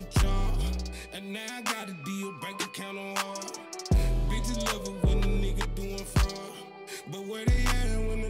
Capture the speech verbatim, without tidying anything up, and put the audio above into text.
Jump, and now I got a deal, bank account on hard. Bitches love it when a nigga doing fraud, but where they at when the